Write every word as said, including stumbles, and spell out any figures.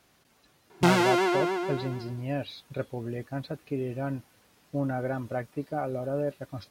Malgrat tot, els enginyers republicans adquiriren una gran pràctica a l'hora de reconstruir.